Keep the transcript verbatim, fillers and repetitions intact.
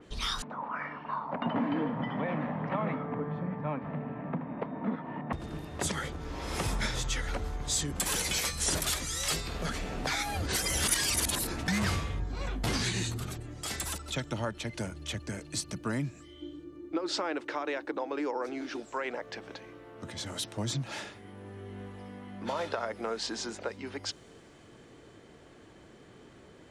Get out the wormhole. Wait a minute, Tony. What'd you say? Tony. Sorry. Gerald, suit. Okay. Check the heart, check the, check the, is it the brain? No sign of cardiac anomaly or unusual brain activity. Okay, so it's poison? My diagnosis is that you've experienced